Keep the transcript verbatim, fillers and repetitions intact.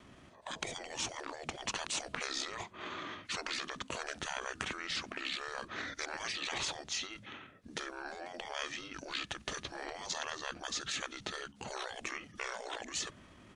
à prendre soin de l'autre, en tout cas de son plaisir. Je suis obligé d'être connecté avec lui, je suis obligé... Et moi, j'ai déjà ressenti des moments dans ma vie où j'étais peut-être moins à l'aise avec ma sexualité qu'aujourd'hui. Et aujourd'hui, c'est